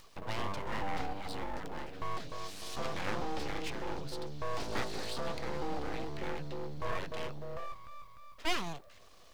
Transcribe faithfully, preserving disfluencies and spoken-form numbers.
way to add ideas in your life. I will catch your host, author, speaker, grandparent, what a deal. Right.